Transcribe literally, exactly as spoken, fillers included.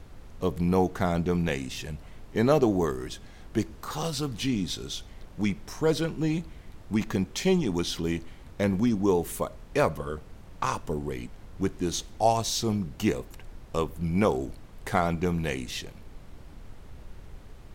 of no condemnation. In other words, because of Jesus, we presently, we continuously, and we will forever operate with this awesome gift of no condemnation.